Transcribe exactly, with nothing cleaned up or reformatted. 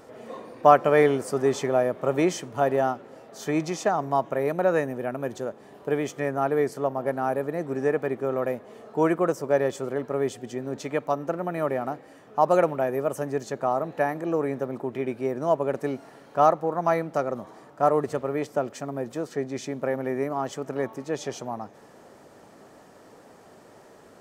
പാട്ടവയിൽ സ്വദേശികളായ പ്രവീഷ്, ഭാര്യ ശ്രീജിഷ, അമ്മ പ്രേമലത എന്നിവരാണ് മരിച്ചത്. പ്രവീഷിൻ്റെ നാല് വയസ്സുള്ള മകൻ ആരവിനെ ഗുരുതര പരിക്കുകളോടെ കോഴിക്കോട് സ്വകാര്യ ആശുപത്രിയിൽ പ്രവേശിപ്പിച്ചു. ഇന്ന് ഉച്ചയ്ക്ക് പന്ത്രണ്ട് മണിയോടെയാണ് അപകടമുണ്ടായത്. ഇവർ സഞ്ചരിച്ച കാറും ടാങ്കർ ലോറിയും തമ്മിൽ കൂട്ടിയിടിക്കുകയായിരുന്നു. അപകടത്തിൽ കാർ പൂർണ്ണമായും തകർന്നു. കാർ ഓടിച്ച പ്രവീഷ് തൽക്ഷണം മരിച്ചു. ശ്രീജിഷയും പ്രേമലതയും ആശുപത്രിയിൽ എത്തിച്ച ശേഷമാണ്